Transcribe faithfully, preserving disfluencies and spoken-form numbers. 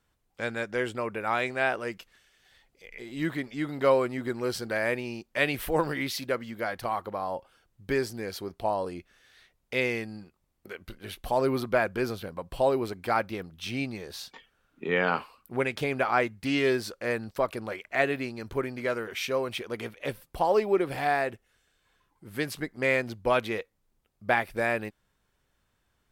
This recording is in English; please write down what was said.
and that there's no denying that. Like, you can you can go and you can listen to any any former E C W guy talk about business with Paulie, and Paulie was a bad businessman, but Paulie was a goddamn genius. Yeah. When it came to ideas and fucking like editing and putting together a show and shit. Like if, if Paulie would have had Vince McMahon's budget back then,